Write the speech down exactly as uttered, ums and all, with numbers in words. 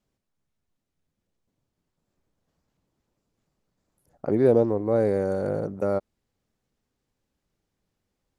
حبيبي يا مان والله. آه، ده